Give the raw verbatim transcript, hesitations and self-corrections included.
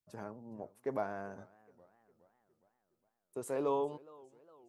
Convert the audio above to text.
Chẳng hạn một cái bà tôi sẽ luôn